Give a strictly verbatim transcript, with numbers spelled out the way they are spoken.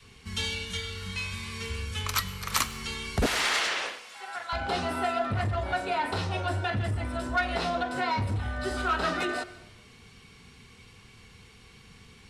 Just trying to reach